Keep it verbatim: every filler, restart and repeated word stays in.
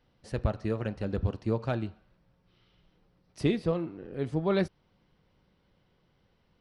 este partido frente al Deportivo Cali. Sí, son, el fútbol es